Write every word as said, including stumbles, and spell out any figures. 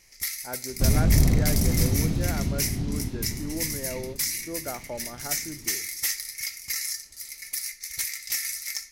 Adzodala sia geɖewo nye ame siwo dze si wo nɔewo tso gaxɔme hafi do.